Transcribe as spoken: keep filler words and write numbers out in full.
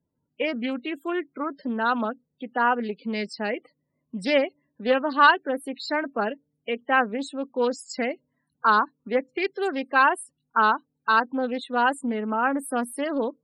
a beautiful truth नामक किताब लिखने छथि जे व्यवहार प्रशिक्षण पर एकटा विश्वकोश छै आ व्यक्तित्व विकास आ आत्मविश्वास निर्माण सँ सेहो